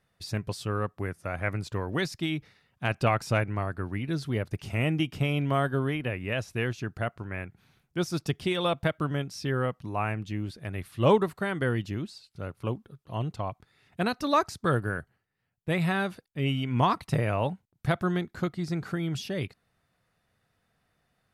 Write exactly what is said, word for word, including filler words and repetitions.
simple syrup with uh, Heaven's Door whiskey. At Dockside Margaritas, we have the Candy Cane Margarita. Yes, there's your peppermint. This is tequila, peppermint syrup, lime juice, and a float of cranberry juice, a float on top. And at Deluxe Burger, they have a mocktail peppermint cookies and cream shake.